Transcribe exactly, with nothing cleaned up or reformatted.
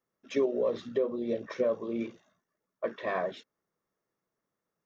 Joe was doubly and trebly attached.